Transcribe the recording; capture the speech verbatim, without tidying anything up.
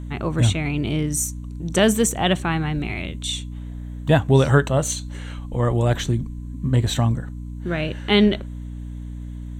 my oversharing yeah. is, does this edify my marriage? Yeah. Will it hurt us, or it will actually make us stronger? Right. And